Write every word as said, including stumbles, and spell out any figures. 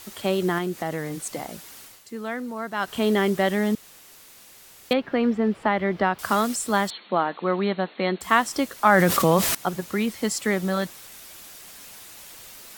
K nine Veterans Day. To learn more about K nine Veterans, claims insider dot com slash blog, where we have a fantastic article of the brief history of military